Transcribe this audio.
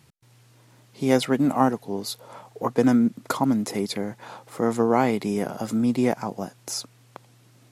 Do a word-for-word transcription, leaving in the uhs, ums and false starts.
He has written articles or been a commentator for a variety of media outlets.